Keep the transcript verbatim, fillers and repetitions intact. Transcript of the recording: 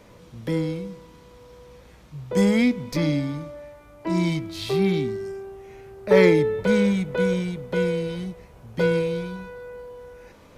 B, B, D, E, G, A, B, B, B, B,